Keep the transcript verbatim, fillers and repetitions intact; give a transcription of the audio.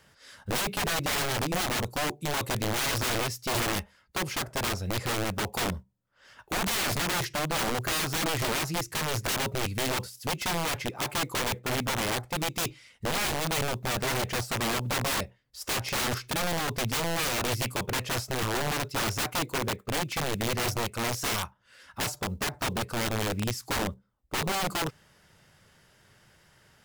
Niekedy ide o výhovorku, inokedy naozaj nestihne, to však teraz nechajme bokom. Údaje z novej štúdie ukázali, že na získanie zdravotných výhod z cvičenia či akékoľvek pohybovej aktivity nie je nevyhnutné dlhé časové obdobie. Stačia už tri minúty denne a riziko predčasného úmrtia z akejkoľvek príčiny výrazne klesá. Aspoň takto deklaruje výskum. Podmienkou